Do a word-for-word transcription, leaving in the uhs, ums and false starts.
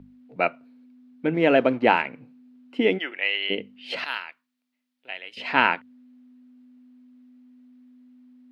แบบมันมีอะไรบางอย่างที่ยังอยู่ในฉากหลายๆฉาก